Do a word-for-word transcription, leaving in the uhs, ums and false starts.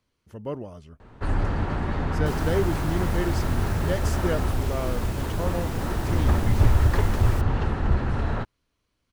For Budweiser. It says today we communicated some next steps with our internal team.